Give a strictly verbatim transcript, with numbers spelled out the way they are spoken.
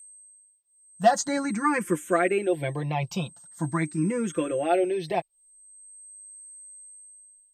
That's Daily Drive for Friday, November nineteenth. For breaking news, go to auto news dot com.